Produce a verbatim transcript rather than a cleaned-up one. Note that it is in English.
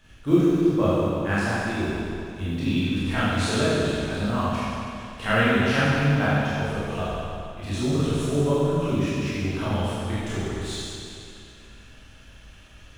Good with the bow as at the oar, indeed with county celebrity as an archer, carrying the champion badge of her club, it is almost a foregone conclusion she will come off victorious.